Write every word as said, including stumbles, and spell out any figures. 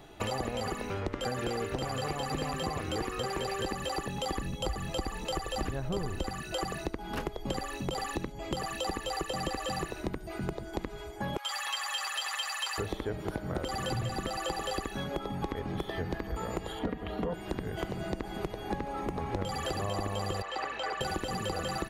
Yahoo! The ship is mad. It is shifting around. The ship is so fish.